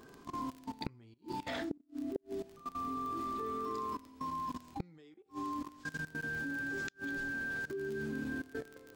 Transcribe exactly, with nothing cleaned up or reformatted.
Me? Maybe?